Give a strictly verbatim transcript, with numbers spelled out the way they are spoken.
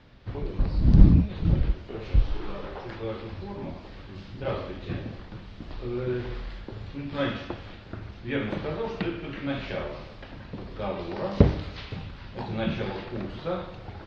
Здравствуйте. Значит, верно сказал, что это только начало разговора, это начало курса.